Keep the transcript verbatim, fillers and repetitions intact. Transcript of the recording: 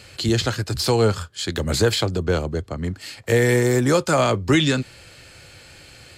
כי יש לך את הצורך, שגם על זה אפשר לדבר הרבה פעמים, להיות הבריליאנט,